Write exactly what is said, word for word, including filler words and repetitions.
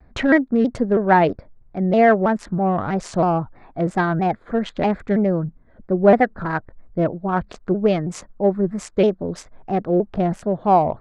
turned me to the right, and there once more I saw, as on that first afternoon, the weathercock that watched the winds over the stables at Oldcastle Hall.